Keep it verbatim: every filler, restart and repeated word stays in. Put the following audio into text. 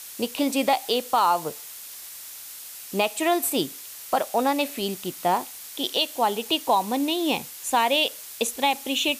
निखिल जी का ये भाव नैचुरल सी, पर उन्होंने फील किया कि ये क्वालिटी कॉमन नहीं है, सारे इस तरह एप्रीशिएट